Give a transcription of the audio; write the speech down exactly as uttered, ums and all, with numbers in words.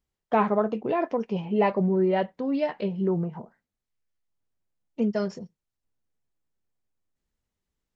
carro particular porque la comodidad tuya es lo mejor. Entonces,